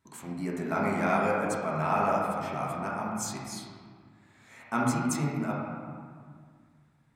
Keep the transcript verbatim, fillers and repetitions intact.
und fungierte lange Jahre als banaler, verschlafener Amtssitz. Am siebzehnten April